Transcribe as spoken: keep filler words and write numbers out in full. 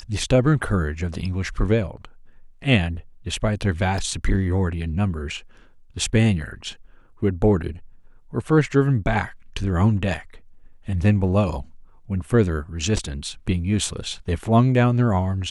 The stubborn courage of the English prevailed, and, despite their vast superiority in numbers, the Spaniards, who had boarded, were first driven back to their own deck, and then below, when further resistance being useless, they flung down their arms